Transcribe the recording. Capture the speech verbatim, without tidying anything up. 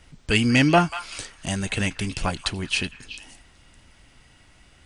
beam member and the connecting plate to which it